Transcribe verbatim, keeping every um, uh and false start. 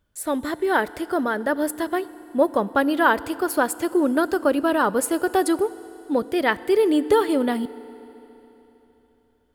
ସମ୍ଭାବ୍ୟ ଆର୍ଥିକ ମାନ୍ଦାବସ୍ଥା ପାଇଁ ମୋ କମ୍ପାନୀର ଆର୍ଥିକ ସ୍ୱାସ୍ଥ୍ୟକୁ ଉନ୍ନତ କରିବାର ଆବଶ୍ୟକତା ଯୋଗୁଁ ମୋତେ ରାତିରେ ନିଦ ହେଉନାହିଁ।